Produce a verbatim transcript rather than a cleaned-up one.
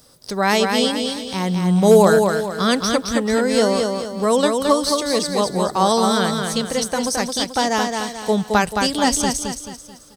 thriving, and more. Entrepreneurial roller coaster is what we're all on. Siempre estamos aquí para compartir las